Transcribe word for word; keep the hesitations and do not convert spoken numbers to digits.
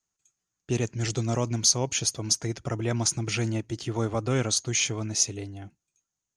Перед международным сообществом стоит проблема снабжения питьевой водой растущего населения.